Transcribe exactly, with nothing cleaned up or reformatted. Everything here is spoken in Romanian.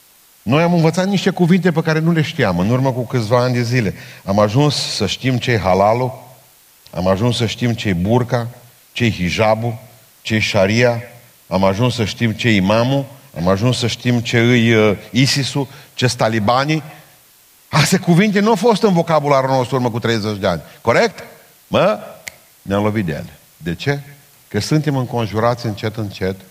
Noi am învățat niște cuvinte pe care nu le știam în urmă cu câțiva ani de zile. Am ajuns să știm ce-i halalul, am ajuns să știm ce-i burca, ce-i hijabul, ce-i șaria, am ajuns să știm ce-i imamul, am ajuns să știm ce-i uh, ISIS-ul, ce-s talibanii. Astea cuvinte nu au fost în vocabularul nostru urmă cu treizeci de ani. Corect? Mă? Ne-am lovit de ele. De ce? Că suntem înconjurați încet, încet